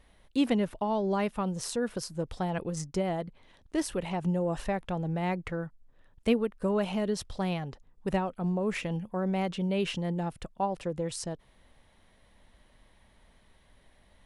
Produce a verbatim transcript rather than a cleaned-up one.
Even if all life on the surface of the planet was dead, this would have no effect on the magter. They would go ahead as planned, without emotion or imagination enough to alter their set.